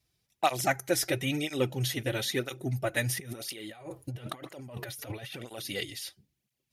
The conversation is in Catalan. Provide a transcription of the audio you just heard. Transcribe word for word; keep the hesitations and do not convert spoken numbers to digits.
Els actes que tinguin la consideració de competència deslleial d'acord amb el que estableixen les lleis.